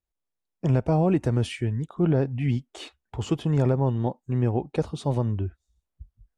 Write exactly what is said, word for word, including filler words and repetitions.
La parole est à Monsieur Nicolas Dhuicq, pour soutenir l'amendement numéro quatre cent vingt-deux.